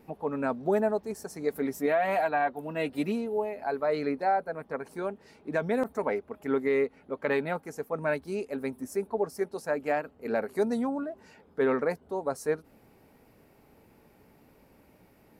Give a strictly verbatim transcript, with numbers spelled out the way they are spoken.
con una buena noticia, así que felicidades a la comuna de Quirihue, al Valle de Itata, a nuestra región y también a nuestro país, porque lo que los carabineros que se forman aquí, el veinticinco por ciento se va a quedar en la región de Ñuble, pero el resto va a ser